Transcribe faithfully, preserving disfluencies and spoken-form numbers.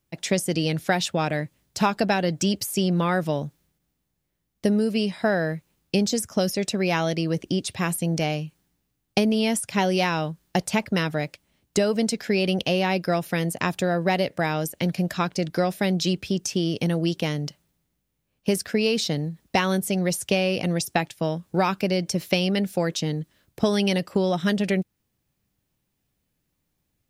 electricity and fresh water. Talk about a deep-sea marvel. The movie Her inches closer to reality with each passing day. Aeneas Kailiau, a tech maverick, dove into creating A I girlfriends after a Reddit browse and concocted Girlfriend G P T in a weekend. His creation, balancing risque and respectful, rocketed to fame and fortune, pulling in a cool one hundred